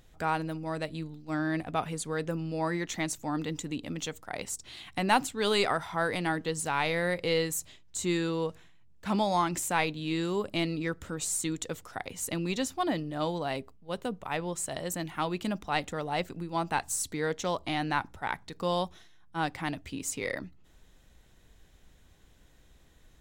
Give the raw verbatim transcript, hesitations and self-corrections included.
God, and the more that you learn about his word, the more you're transformed into the image of Christ. And that's really our heart and our desire, is to come alongside you in your pursuit of Christ. And we just want to know like what the Bible says and how we can apply it to our life. We want that spiritual and that practical uh, kind of piece here.